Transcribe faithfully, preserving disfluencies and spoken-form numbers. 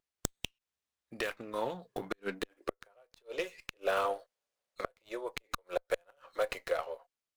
Dek ngo obedo dek pa kacoli ki lao ma kiyubo ki i kom lapena ma kigako.